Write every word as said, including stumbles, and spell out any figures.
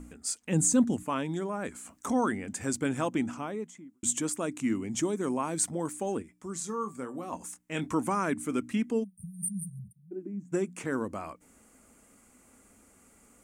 and simplifying your life. Corient has been helping high achievers just like you enjoy their lives more fully, preserve their wealth, and provide for the people they care about.